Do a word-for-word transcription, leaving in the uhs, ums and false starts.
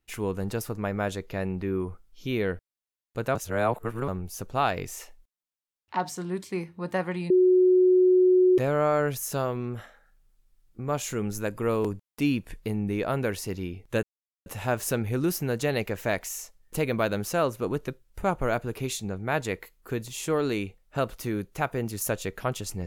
than just what my magic can do here, but also um, supplies. Absolutely, whatever you. There are some mushrooms that grow deep in the Undercity that have some hallucinogenic effects taken by themselves, but with the proper application of magic could surely help to tap into such a consciousness.